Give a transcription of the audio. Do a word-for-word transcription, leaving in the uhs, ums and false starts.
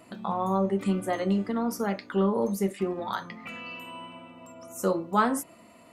all the things that, and you can also add cloves if you want. So once